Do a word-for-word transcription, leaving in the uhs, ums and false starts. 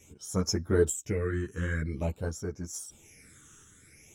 such a great story, and like I said, it's